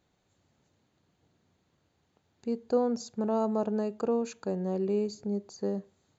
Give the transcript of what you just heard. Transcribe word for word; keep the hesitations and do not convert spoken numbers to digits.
питон с мраморной крошкой на лестнице